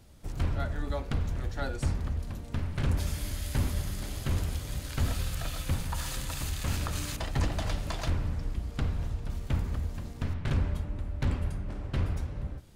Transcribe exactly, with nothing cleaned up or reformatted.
Alright, here we go. I'm gonna try this.